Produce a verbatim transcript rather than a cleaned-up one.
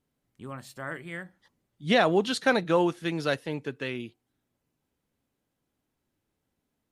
You want to start here? Yeah, we'll just kind of go with things I think that they